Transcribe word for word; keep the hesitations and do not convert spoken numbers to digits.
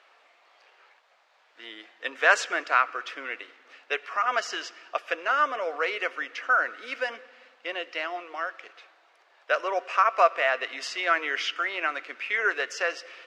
The investment opportunity that promises a phenomenal rate of return, even in a down market. That little pop-up ad that you see on your screen on the computer that says,